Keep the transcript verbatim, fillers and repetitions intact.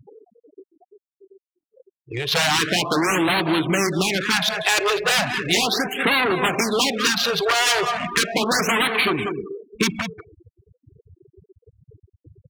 You say, I thought the real love was made manifest at his death. Yes, it's true, but he loved us as well at the resurrection. He